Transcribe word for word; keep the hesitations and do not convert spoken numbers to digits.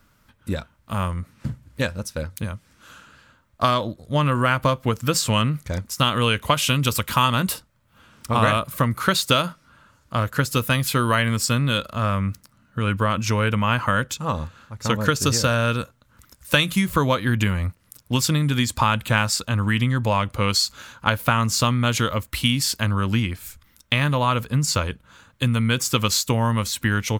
Yeah. Um, yeah, that's fair. Yeah. Uh, want to wrap up with this one. Okay. It's not really a question, just a comment. Oh, uh, from Krista. Uh, Krista, thanks for writing this in. It um, really brought joy to my heart. Oh, I can't so wait Krista to hear. said, "Thank you for what you're doing. Listening to these podcasts and reading your blog posts, I've found some measure of peace and relief and a lot of insight in the midst of a storm of spiritual